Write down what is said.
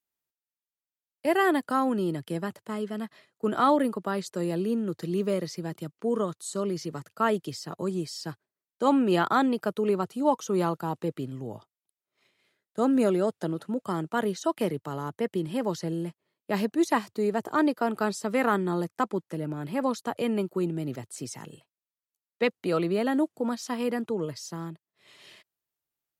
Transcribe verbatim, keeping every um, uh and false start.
Eräänä kauniina kevätpäivänä, kun aurinko paistoi ja linnut liversivät ja purot solisivat kaikissa ojissa, Tommi ja Annika tulivat juoksujalkaa Pepin luo. Tommi oli ottanut mukaan pari sokeripalaa Pepin hevoselle, ja he pysähtyivät Annikan kanssa verannalle taputtelemaan hevosta ennen kuin menivät sisälle. Peppi oli vielä nukkumassa heidän tullessaan.